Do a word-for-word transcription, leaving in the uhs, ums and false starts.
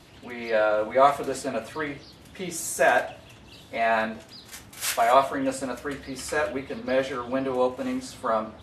We, uh, we offer this in a three-piece set, and by offering this in a three-piece set, we can measure window openings from